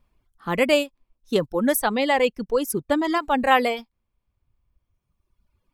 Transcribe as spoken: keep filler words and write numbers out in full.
அடடே, என் பொண்ணு சமையலறைக்கு போய் சுத்தமெல்லாம் பண்றாளே.